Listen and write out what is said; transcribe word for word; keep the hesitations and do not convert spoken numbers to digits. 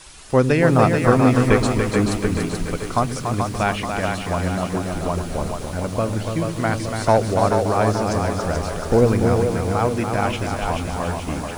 For they are not firmly fixed with things beneath, but constantly clashing against one another to one point, and above the huge mass of salt water rises eye crest, boiling out and loudly dashes upon the hard heat.